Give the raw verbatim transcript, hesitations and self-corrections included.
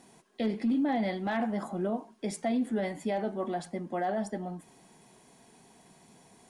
El clima en el mar de Joló está influenciado por las temporadas de monzón.